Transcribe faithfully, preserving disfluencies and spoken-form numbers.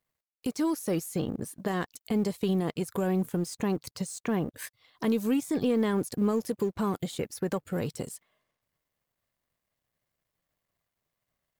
It also seems that Endorphina is growing from strength to strength, and you've recently announced multiple partnerships with operators.